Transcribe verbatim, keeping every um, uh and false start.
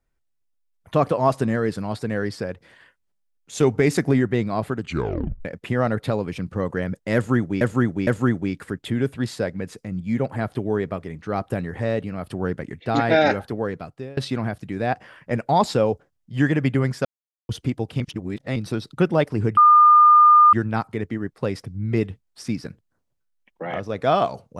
talked to Austin Aries, and Austin Aries said, so basically you're being offered a job, appear on our television program every week, every week, every week for two to three segments, and you don't have to worry about getting dropped on your head. You don't have to worry about your diet. You don't have to worry about this. You don't have to do that. And also, you're going to be doing stuff most people can't do. And so there's a good likelihood you're not going to be replaced mid-season. Right. I was like, oh,